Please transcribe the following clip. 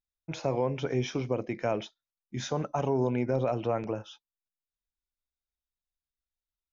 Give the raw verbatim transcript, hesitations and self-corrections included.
segons eixos verticals i són arrodonides als angles.